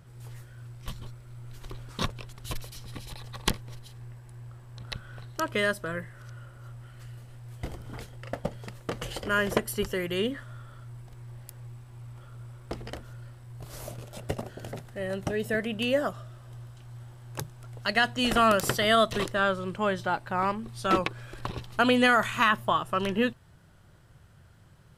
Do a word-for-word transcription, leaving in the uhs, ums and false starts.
Okay, that's better. nine sixty-three D. And three thirty D L. I got these on a sale at three thousand toys dot com, so, I mean, they were half off. I mean, who...